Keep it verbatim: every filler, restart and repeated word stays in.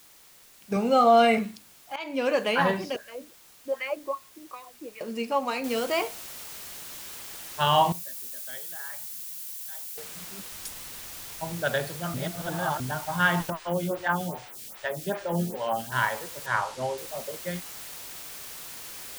Đúng rồi. Ê, anh nhớ đợt đấy à? Thế Anh đợt đấy đợt đấy anh có có kỷ niệm gì không mà anh nhớ thế? không, tại vì đợt đấy là anh anh cũng không, đợt đấy chúng con em vẫn là đang có hai đôi yêu nhau. Thì anh biết đôi của Hải với của Thảo rồi, chứ còn đôi kia